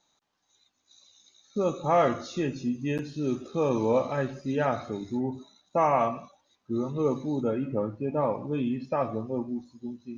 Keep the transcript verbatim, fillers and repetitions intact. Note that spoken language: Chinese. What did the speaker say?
特卡尔切奇街是克罗埃西亚首都萨格勒布的一条街道，位于萨格勒布市中心。